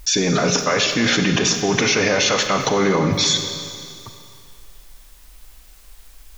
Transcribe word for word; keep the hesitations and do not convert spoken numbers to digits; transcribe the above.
sehen als Beispiel für die despotische Herrschaft Napoleons.